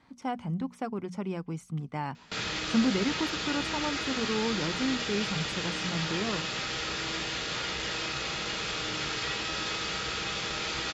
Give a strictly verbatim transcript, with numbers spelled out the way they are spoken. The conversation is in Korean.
차 단독 사고를 처리하고 있습니다. 전부 내륙고속도로 창원 쪽으로 여주 일대의 정체가 심한데요.